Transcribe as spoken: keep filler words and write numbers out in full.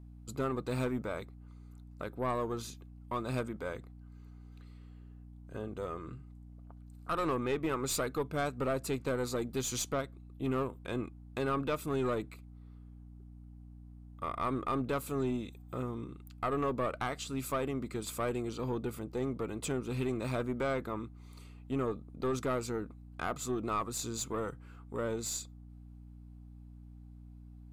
was done with the heavy bag, like while I was on the heavy bag. And um, I don't know, maybe I'm a psychopath, but I take that as like disrespect, you know. And and I'm definitely like, I'm I'm definitely um, I don't know about actually fighting, because fighting is a whole different thing. But in terms of hitting the heavy bag, I'm, you know, those guys are absolute novices. Where whereas